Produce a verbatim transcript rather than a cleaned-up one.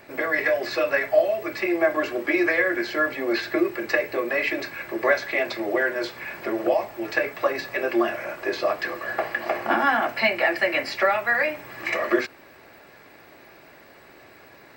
Berry Hill Sunday, all the team members will be there to serve you a scoop and take donations for breast cancer awareness. Their walk will take place in Atlanta this October. Ah, pink. I'm thinking strawberry. Strawberry.